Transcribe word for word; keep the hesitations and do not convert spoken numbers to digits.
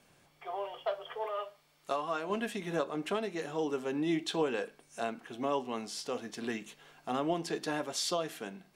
Go on, what's going on? Oh hi, I wonder if you could help. I'm trying to get hold of a new toilet um, because my old one's starting to leak, and I want it to have a siphon.